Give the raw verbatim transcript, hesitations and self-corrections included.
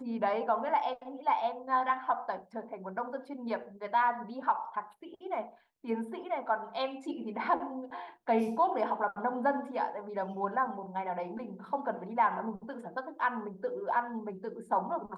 Thì đấy có nghĩa là em nghĩ là em à, đang học tập trở thành một nông dân chuyên nghiệp, người ta thì đi học thạc sĩ này, tiến sĩ này, còn em chị thì đang cày cuốc để học làm nông dân chị ạ, tại vì là muốn là một ngày nào đấy mình không cần phải đi làm nữa, mình tự sản xuất thức ăn, mình tự ăn mình tự sống được